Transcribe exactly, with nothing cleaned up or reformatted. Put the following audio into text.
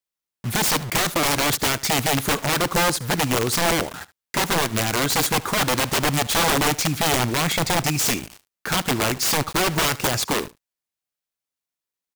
Visit gov matters dot t v for articles, videos, and more. Government Matters is recorded at W J L A T V in Washington, D C Copyright Sinclair Broadcast Group.